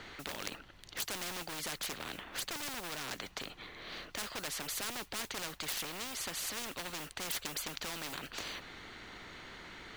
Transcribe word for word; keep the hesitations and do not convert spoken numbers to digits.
boli, što ne mogu izaći van, što ne mogu raditi. Tako da sam samo patila u tišini sa svim ovim teškim simptomima.